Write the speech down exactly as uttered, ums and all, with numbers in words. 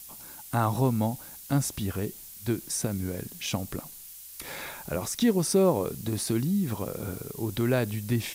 un roman inspiré de Samuel Champlain. Alors, ce qui ressort de ce livre, euh, au-delà du défi